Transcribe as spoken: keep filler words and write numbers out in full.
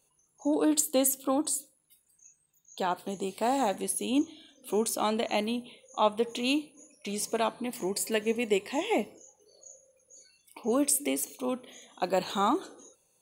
Who eats these fruits? क्या आपने देखा है? Have you seen fruits on the any of the tree? Trees पर आपने fruits लगे हुए देखा है? Who eats this fruit? अगर हाँ